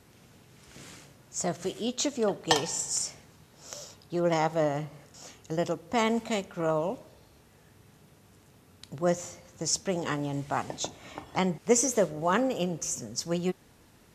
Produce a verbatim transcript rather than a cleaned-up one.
So for each of your guests, you'll have a, a little pancake roll with the spring onion bunch. And this is the one instance where you